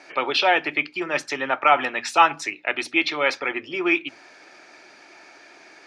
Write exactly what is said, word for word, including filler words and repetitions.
повышает эффективность целенаправленных санкций, обеспечивая справедливый и